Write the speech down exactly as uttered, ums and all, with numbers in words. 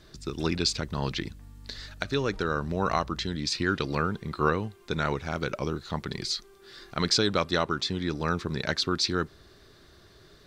the latest technology. I feel like there are more opportunities here to learn and grow than I would have at other companies. I'm excited about the opportunity to learn from the experts here.